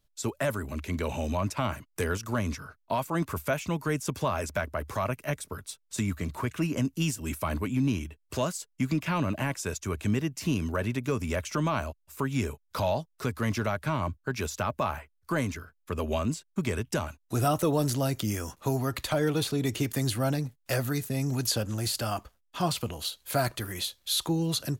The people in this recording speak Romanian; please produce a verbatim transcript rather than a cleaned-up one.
so everyone can go home on time. There's Grainger, offering professional-grade supplies backed by product experts, so you can quickly and easily find what you need. Plus, you can count on access to a committed team ready to go the extra mile for you. Call, click Grainger dot com, or just stop by. Grainger, for the ones who get it done. Without the ones like you, who work tirelessly to keep things running, everything would suddenly stop. Hospitals, factories, schools, and